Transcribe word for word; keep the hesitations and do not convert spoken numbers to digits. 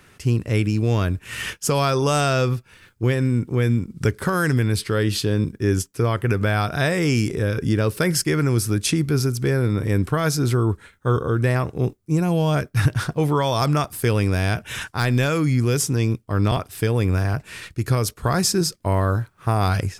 nineteen eighty-one. So I love when when the current administration is talking about, hey, uh, you know, Thanksgiving was the cheapest it's been and, and prices are, are, are down. Well, you know what? Overall, I'm not feeling that. I know you listening are not feeling that because prices are high.